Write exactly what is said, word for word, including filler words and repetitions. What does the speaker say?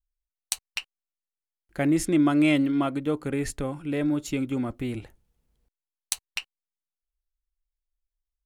Kanisni mang'eny mag Jokristo lemo chieng' Jumapil.